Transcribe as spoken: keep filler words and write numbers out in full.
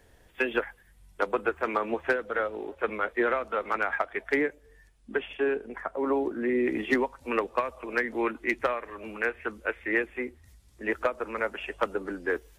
تنجح لابد ثم مثابره وثم اراده معناها حقيقيه باش نحاولوا يجي وقت من الاوقات ونلقوا الاطار المناسب السياسي اللي قادر منها باش يقدم بالبلاد.